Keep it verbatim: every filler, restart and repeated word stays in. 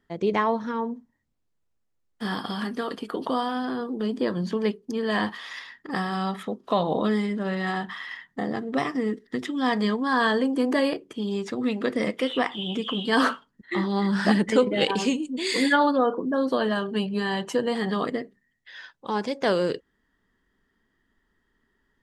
Là đi đâu không? À, ở Hà Nội thì cũng có mấy điểm du lịch như là à, phố cổ này rồi à, à, Lăng Bác này. Nói chung là nếu mà Linh đến đây ấy, thì chúng mình có thể kết bạn đi cùng nhau. Ờ, Tại vì thú à, vị. cũng lâu rồi cũng lâu rồi là mình à, chưa lên Hà Nội đấy. Ờ, thế từ